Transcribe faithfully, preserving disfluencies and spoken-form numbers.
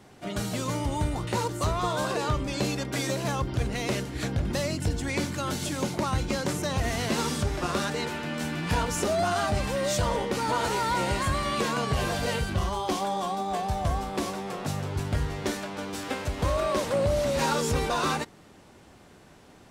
You help oh, help me to be the helping hand that makes a dream come true. Choir sang. Help somebody, help somebody, show them what it is. Give a little bit more. Help somebody.